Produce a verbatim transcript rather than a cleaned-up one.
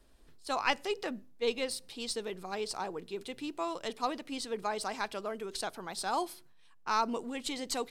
So I think the biggest piece of advice I would give to people is probably the piece of advice I have to learn to accept for myself, um, which is it's okay